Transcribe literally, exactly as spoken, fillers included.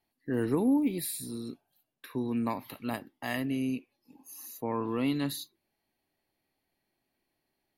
The rule is to not let any foreigners